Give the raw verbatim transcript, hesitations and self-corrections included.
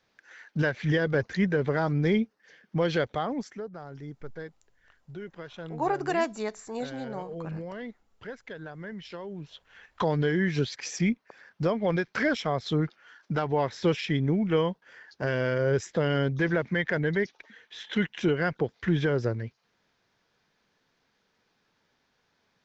de la filière batterie devrait amener, moi je pense, là, dans les peut-être deux prochaines Город années, Городец, Нижний euh, au Новгород. moins presque la même chose qu'on a eu jusqu'ici. Donc, on est très chanceux d'avoir ça chez nous, là. Euh, c'est un développement économique structurant pour plusieurs années.